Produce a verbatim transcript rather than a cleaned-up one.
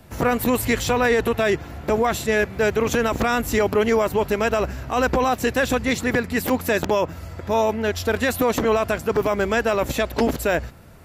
francuskich szaleje tutaj, to właśnie drużyna Francji obroniła złoty medal, ale Polacy też odnieśli wielki sukces, bo po czterdziestu ośmiu latach zdobywamy medal w siatkówce.